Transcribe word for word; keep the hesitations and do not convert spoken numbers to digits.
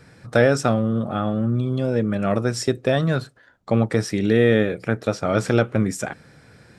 pantallas a un, a un niño de menor de siete años, como que sí le retrasaba ese el aprendizaje.